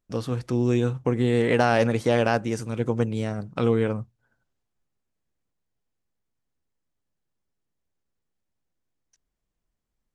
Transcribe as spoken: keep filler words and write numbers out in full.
todos sus estudios, porque era energía gratis, eso no le convenía al gobierno.